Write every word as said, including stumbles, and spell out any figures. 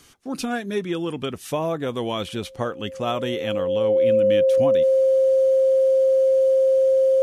For tonight, maybe a little bit of fog, otherwise just partly cloudy, and our low in the mid twenties.